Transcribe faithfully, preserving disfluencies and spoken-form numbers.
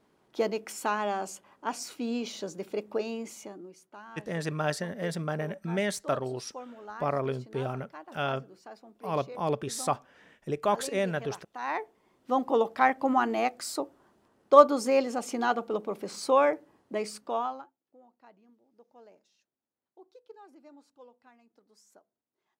que anexaras as fichas de frequência no estádio. Ensimmäisen, ensimmäinen mestaruus Paralympian äh, Alpissa, eli kaksi ennätystä. Vão colocar como anexo, todos eles assinados pelo professor da escola com o carimbo do colégio. O que que nós devemos colocar na introdução?